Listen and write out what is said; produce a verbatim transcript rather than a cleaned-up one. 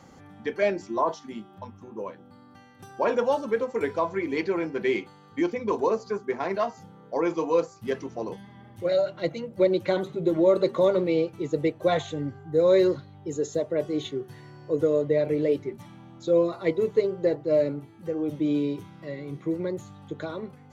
depends largely on crude oil. While there was a bit of a recovery later in the day, do you think the worst is behind us, or is the worst yet to follow? Well, I think when it comes to the world economy, is a big question. The oil is a separate issue, although they are related. So I do think that um, there will be uh, improvements to come.